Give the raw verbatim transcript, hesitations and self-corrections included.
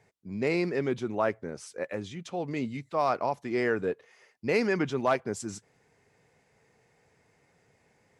name, image, and likeness. As you told me, you thought off the air that name, image, and likeness is